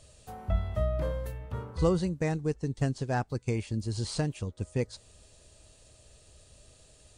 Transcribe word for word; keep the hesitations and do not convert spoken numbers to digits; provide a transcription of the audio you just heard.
Closing bandwidth-intensive applications is essential to fix